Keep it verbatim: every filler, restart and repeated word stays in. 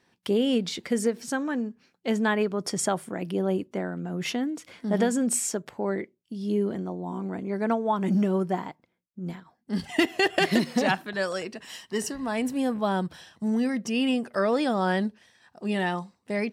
gauge, because if someone is not able to self-regulate their emotions, mm-hmm. that doesn't support you in the long run. You're going to want to know that now. Definitely. This reminds me of um, when we were dating early on, you know, very